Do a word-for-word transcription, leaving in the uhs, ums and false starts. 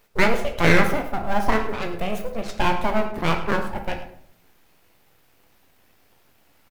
Manche Gase verursachen einen wesentlich stärkeren Treibhauseffekt.